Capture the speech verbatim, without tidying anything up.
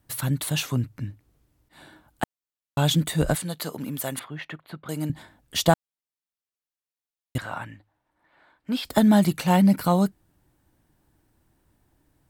Pfand verschwunden. Als er die Garagentür öffnete, um ihm sein Frühstück zu bringen, starrte er an. Nicht einmal die kleine graue